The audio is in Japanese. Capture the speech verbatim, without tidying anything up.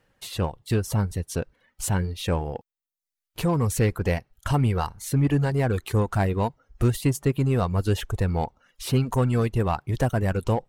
章じゅうさん節、さん章。今日の聖句で、神はスミルナにある教会を物質的には貧しくても、信仰においては豊かであると